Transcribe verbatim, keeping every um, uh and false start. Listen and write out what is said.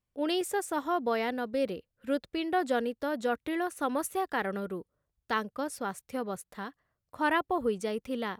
ଉଣେଇଶଶହ ବୟାନବେରେ ହୃତ୍‌ପିଣ୍ଡଜନିତ ଜଟିଳ ସମସ୍ୟା କାରଣରୁ ତାଙ୍କ ସ୍ୱାସ୍ଥ୍ୟବସ୍ଥା ଖରାପ ହୋଇଯାଇଥିଲା ।